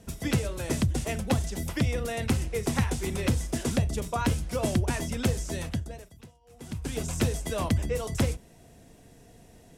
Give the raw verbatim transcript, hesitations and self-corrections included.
feeling, and what you're feeling is happiness. Let your body go as you listen. Let it flow through your system. It'll take